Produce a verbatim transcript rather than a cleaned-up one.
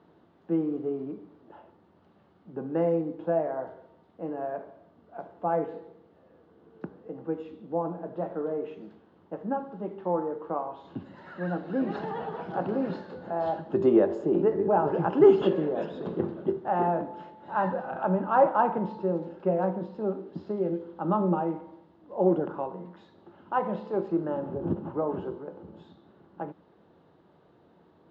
be the the main player in a, a fight in which won a decoration, if not the Victoria Cross, then at least, at least uh, the D F C. The, well, at least the D F C. uh, and uh, I mean, I, I can still, Gay, I can still see in, among my older colleagues, I can still see men with rows of ribbons.